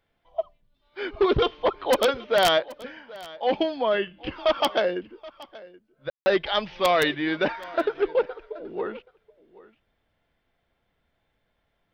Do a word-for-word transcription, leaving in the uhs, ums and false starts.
Who the fuck was that? Oh my god! Like, I'm sorry, dude. That's the worst.